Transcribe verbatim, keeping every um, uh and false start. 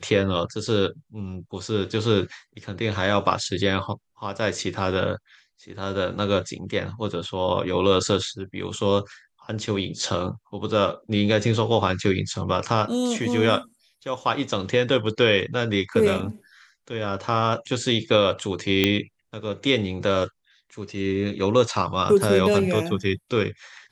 天了，这是嗯不是，就是你肯定还要把时间花花在其他的其他的那个景点，或者说游乐设施，比如说环球影城，我不知道你应该听说过环球影城吧？它嗯去就要嗯，就要花一整天，对不对？那你可能对，对啊，它就是一个主题那个电影的主题游乐场嘛，主题它有很多主乐园。题，对。